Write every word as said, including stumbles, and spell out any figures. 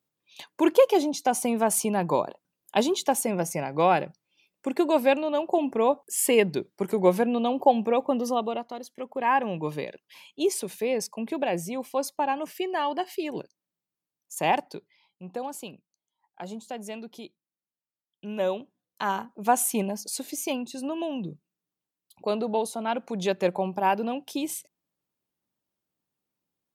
Por que que a gente está sem vacina agora? A gente está sem vacina agora porque o governo não comprou cedo, porque o governo não comprou quando os laboratórios procuraram o governo. Isso fez com que o Brasil fosse parar no final da fila, certo? Então, assim, a gente está dizendo que não há vacinas suficientes no mundo. Quando o Bolsonaro podia ter comprado, não quis.